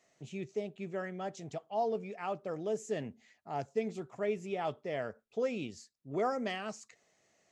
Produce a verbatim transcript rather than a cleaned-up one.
Hugh, thank you very much. And to all of you out there, listen, uh, things are crazy out there. Please wear a mask,